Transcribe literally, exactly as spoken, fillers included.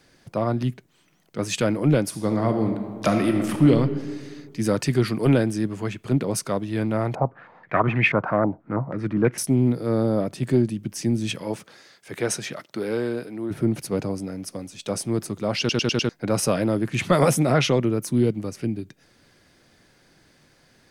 daran liegt, dass ich da einen Online-Zugang habe und dann eben früher diese Artikel schon online sehe, bevor ich die Printausgabe hier in der Hand habe. Da habe ich mich vertan. Ne? Also die letzten äh, Artikel, die beziehen sich auf Verkehrsrecht aktuell null fünf zweitausendeinundzwanzig. Das nur zur Klarstellung, dass da einer wirklich mal was nachschaut oder zuhört und was findet.